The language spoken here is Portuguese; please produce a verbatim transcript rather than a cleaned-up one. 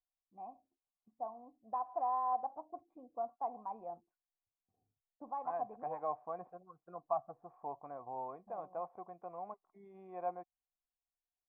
né? Então dá pra, dá pra curtir enquanto tá ali malhando. Tu vai na Ah, é, se academia? carregar o fone, você não, você não passa sufoco, né? Vou. Então, eu É. tava frequentando uma que era meio.